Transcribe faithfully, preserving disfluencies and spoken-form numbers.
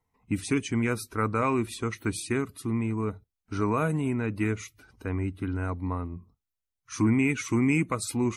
И все, чем я страдал, и все, что сердцу мило, желаний и надежд, томительный обман. Шуми, шуми, послушай,